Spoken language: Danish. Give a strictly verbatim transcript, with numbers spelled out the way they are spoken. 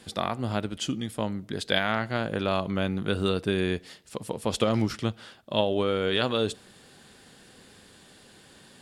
starten med har det betydning for, om man bliver stærkere, eller om man, hvad hedder det, får, får større muskler. Og øh, jeg har været